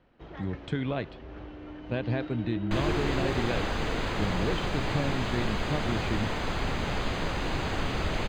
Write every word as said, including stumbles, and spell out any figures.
You're too late. That happened in nineteen eighty-eight when Western Publishing